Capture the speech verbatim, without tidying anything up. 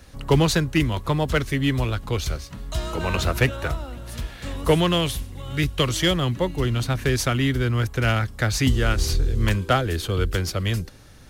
¿Cómo sentimos? ¿Cómo percibimos las cosas? ¿Cómo nos afecta? ¿Cómo nos distorsiona un poco y nos hace salir de nuestras casillas mentales o de pensamiento?